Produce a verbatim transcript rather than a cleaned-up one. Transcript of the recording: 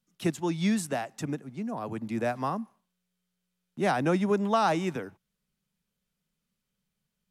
kids will use that to, you know I wouldn't do that, Mom. Yeah, I know you wouldn't lie either.